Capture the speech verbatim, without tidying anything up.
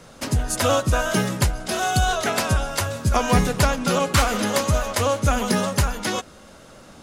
Slow time. I'm at the time, no time, no time.